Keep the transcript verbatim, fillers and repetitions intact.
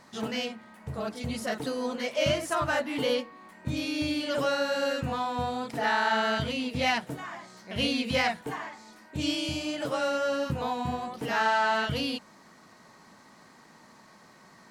journée continue sa tournée et s'en va buller. Il remonte la rivière, rivière. Il remonte la rivière.